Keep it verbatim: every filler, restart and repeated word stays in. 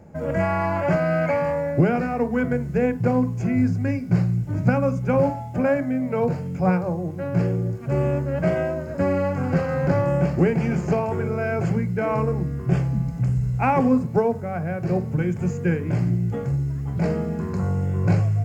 Well, now the women, they don't tease me. Fellas don't play me no clown. When you saw me last week, darling, I was broke, I had no place to stay.